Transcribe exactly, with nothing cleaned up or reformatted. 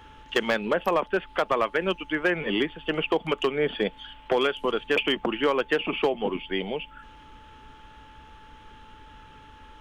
και μένουν μέσα, αλλά αυτές καταλαβαίνετε ότι δεν είναι λύσεις και εμείς το έχουμε τονίσει πολλές φορές και στο Υπουργείο αλλά και στους όμορους Δήμους.